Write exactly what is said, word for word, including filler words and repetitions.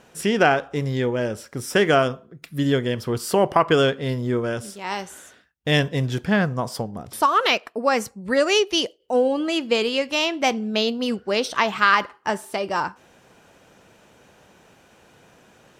See that in the U S because Sega video games were so popular in U S. Yes. And in Japan, not so much. Sonic was really the only video game that made me wish I had a Sega.